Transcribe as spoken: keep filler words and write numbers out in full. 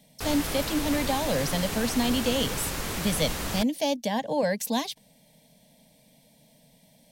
Spend fifteen hundred dollars in the first ninety days. Visit PenFed dot org slash